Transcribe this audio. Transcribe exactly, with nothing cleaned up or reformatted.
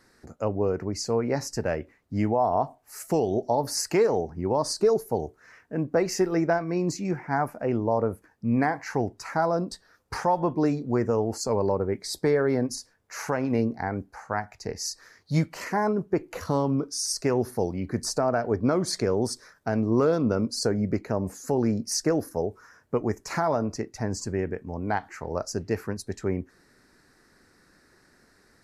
A word we saw yesterday. You are full of skill. You are skillful. And basically that means you have a lot of natural talent, probably with also a lot of experience, training and practice. You can become skillful. You could start out with no skills and learn them so you become fully skillful. But with talent, it tends to be a bit more natural. That's the difference between